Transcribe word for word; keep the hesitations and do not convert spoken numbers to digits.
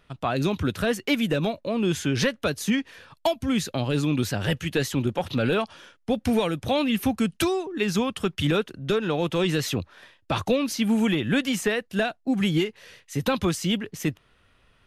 Par exemple, le treize, évidemment, on ne se jette pas dessus. En plus, en raison de sa réputation de porte-malheur, pour pouvoir le prendre, il faut que tous les autres pilotes donnent leur autorisation. Par contre, si vous voulez le dix-sept, là, oubliez, c'est impossible, c'est